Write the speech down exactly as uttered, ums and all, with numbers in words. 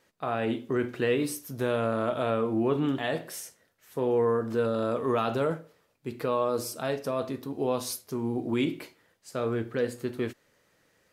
I replaced the uh, wooden axe for the rudder because I thought it was too weak, so I replaced it with